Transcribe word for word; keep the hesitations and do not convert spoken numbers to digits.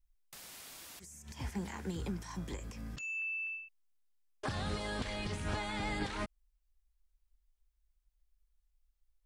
Staring at me in public. I'm your latest fan.